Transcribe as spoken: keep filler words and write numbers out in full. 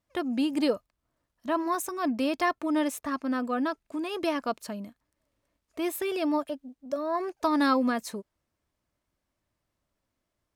र बिग्रियो र मसँग डेटा पुनर्स्थापना गर्न कुनै ब्याकअप छैन, त्यसैले म एकदम तनाउमा छु।